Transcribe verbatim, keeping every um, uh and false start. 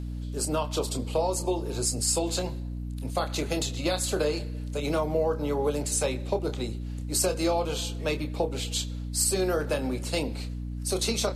is not just implausible, it is insulting. In fact, you hinted yesterday that you know more than you were willing to say publicly. You said the audit may be published sooner than we think. So Taoiseach,